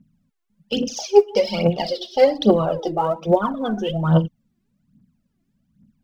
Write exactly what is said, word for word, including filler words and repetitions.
It seemed to him that it fell toward about one hundred miles